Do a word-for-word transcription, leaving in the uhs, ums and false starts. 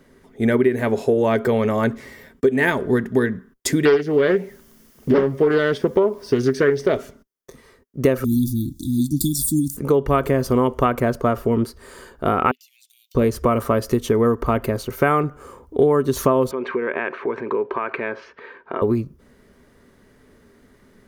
You know, we didn't have a whole lot going on. But now we're we're two days away from forty-niners football, so it's exciting stuff. Definitely. You can catch the Gold Podcast on all podcast platforms, uh, iTunes, Play, Spotify, Stitcher, wherever podcasts are found, or just follow us on Twitter at Fourth and Gold Podcast. Uh, we